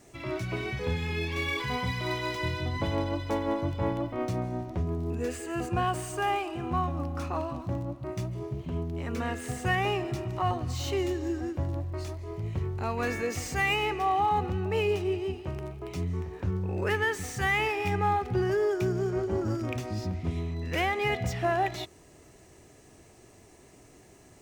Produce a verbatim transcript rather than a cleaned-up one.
This is my same old car and my same old shoes. I was the same old me with the same old blues. Then you touch